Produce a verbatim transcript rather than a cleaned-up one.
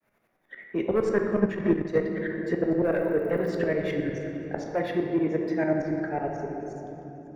He also contributed to the work with illustrations, especially these of towns and castles.